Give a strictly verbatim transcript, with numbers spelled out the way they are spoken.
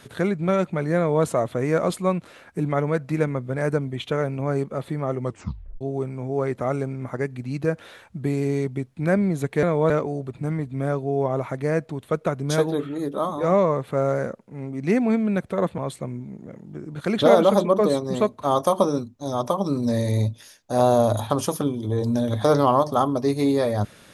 بتخلي دماغك مليانة وواسعة. فهي أصلا المعلومات دي لما البني آدم بيشتغل إن هو يبقى فيه معلومات وإن هو يتعلم حاجات جديدة، ب- بتنمي ذكائه وبتنمي دماغه على حاجات وتفتح دماغه. بشكل كبير. اه اه اه ف ليه مهم إنك تعرف ما أصلا بيخليك لا، شخص الواحد شخص برضه مثقف يعني مثقف. اعتقد ان اعتقد ان آه احنا بنشوف ال- ان حته المعلومات العامه دي هي يعني